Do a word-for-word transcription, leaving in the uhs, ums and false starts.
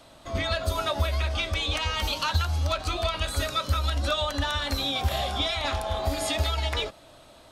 Pila tunaweka kimiani, alafu watu wanasema kama ndo nani. Yeah, msinone ni